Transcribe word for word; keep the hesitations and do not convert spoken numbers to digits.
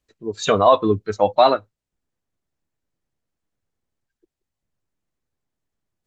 profissional, pelo que o pessoal fala.